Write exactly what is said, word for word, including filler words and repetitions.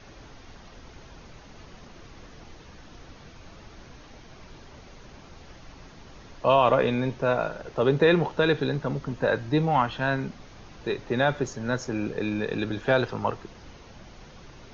اه، رأيي ان انت، طب انت ايه المختلف اللي انت ممكن تقدمه عشان ت- تنافس الناس ال- ال- اللي بالفعل في الماركت؟